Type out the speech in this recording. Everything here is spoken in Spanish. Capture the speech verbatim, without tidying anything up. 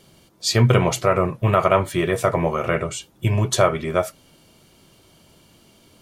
Siempre mostraron una gran fiereza como guerreros y mucha habilidad.